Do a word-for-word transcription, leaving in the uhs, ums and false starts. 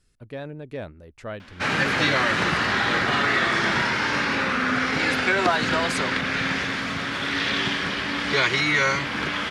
Again and again, they tried to... F D R. Oh, yeah. He was paralyzed also. Yeah, he, uh...